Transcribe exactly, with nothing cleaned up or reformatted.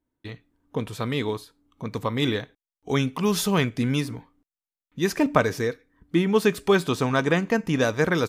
¿sí? Con tus amigos, con tu familia, o incluso en ti mismo. Y es que al parecer, vivimos expuestos a una gran cantidad de relaciones